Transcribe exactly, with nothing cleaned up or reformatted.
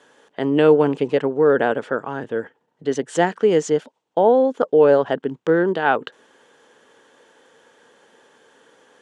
and no one can get a word out of her either. It is exactly as if all the oil had been burned out.